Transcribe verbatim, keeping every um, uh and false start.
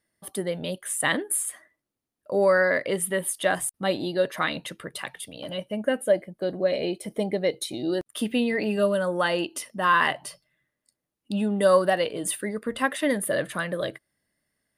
Do they make sense? Or is this just my ego trying to protect me? And I think that's like a good way to think of it too, is keeping your ego in a light that you know that it is for your protection instead of trying to like